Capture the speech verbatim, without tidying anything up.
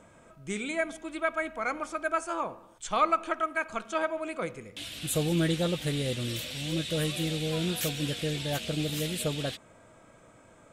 Delhi AIIMS को जीवा पई परामर्श देबा सह छह लाख टंका खर्च हेबो बोली कहिथिले। सब मेडिकल फेरी आइरोनी कोन तो हेची रोग सब जते डॉक्टर मरि जाई सब